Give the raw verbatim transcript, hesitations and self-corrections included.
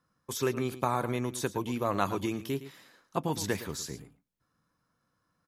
Posledních pár minut se podíval na hodinky a povzdechl si.